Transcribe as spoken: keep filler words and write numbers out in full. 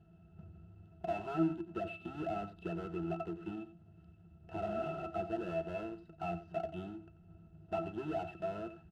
آهنگ دشتی از جواد معروفی، ترانه غزل آواز از سعدی، بقیه اشعار